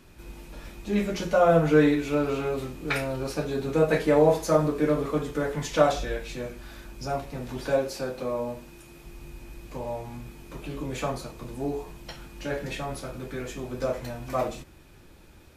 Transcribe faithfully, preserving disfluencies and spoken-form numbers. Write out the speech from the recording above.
Czyli wyczytałem, że, że, że w zasadzie dodatek jałowca on dopiero wychodzi po jakimś czasie. Jak się zamknie w butelce, to po, po kilku miesiącach, po dwóch, trzech miesiącach dopiero się uwydatnia bardziej.